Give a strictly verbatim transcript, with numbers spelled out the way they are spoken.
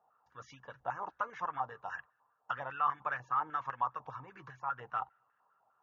वसी करता है और तंग फरमा देता है। अगर अल्लाह हम पर एहसान ना फरमाता तो हमें भी धसा देता।